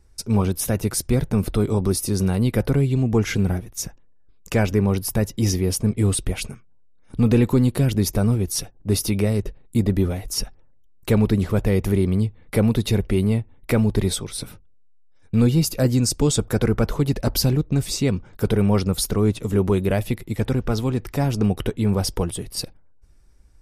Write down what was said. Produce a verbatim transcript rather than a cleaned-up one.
может стать экспертом в той области знаний, которая ему больше нравится. Каждый может стать известным и успешным. Но далеко не каждый становится, достигает и добивается. Кому-то не хватает времени, кому-то терпения, кому-то ресурсов. Но есть один способ, который подходит абсолютно всем, который можно встроить в любой график и который позволит каждому, кто им воспользуется.